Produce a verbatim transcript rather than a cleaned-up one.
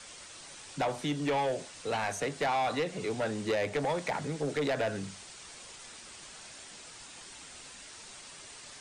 đầu phim vô là sẽ cho giới thiệu mình về cái bối cảnh của một cái gia đình.